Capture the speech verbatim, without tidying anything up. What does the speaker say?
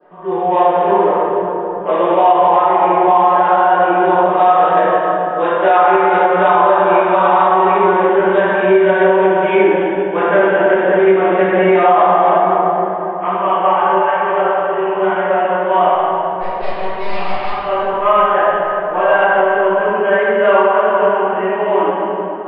ورسوله صلى الله عليه وعلى آله وصحابته والداعين بدعوته والعاملين بسنته إلى يوم الدين وسلم تسليما كثيرا. أما بعد أيها المسلمون عباد الله، اتقوا الله حق تقاته ولا تموتن إلا وأنتم مسلمون.